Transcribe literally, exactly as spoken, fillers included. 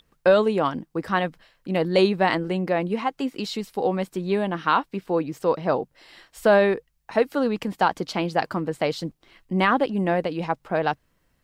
early on, we kind of, you know, lever and linger, and you had these issues for almost a year and a half before you sought help. So hopefully we can start to change that conversation. Now that you know that you have prolapse,